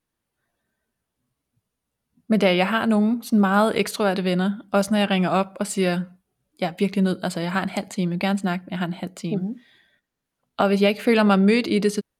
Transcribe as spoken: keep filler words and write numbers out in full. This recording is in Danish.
Men da jeg har nogle sådan meget ekstroverte venner, også når jeg ringer op og siger, jeg er virkelig nødt, altså jeg har en halv time, jeg vil gerne snakke, men jeg har en halv time. Mm-hmm. Og hvis jeg ikke føler mig mødt i det, så